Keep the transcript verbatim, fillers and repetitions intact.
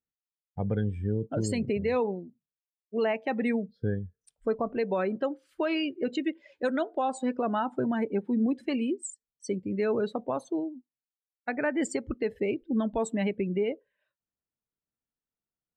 Abrangeu tudo. Você entendeu? O leque abriu. Sim. Foi com a Playboy. Então foi, eu tive, eu não posso reclamar, foi uma, eu fui muito feliz, você entendeu? Eu só posso agradecer por ter feito, não posso me arrepender.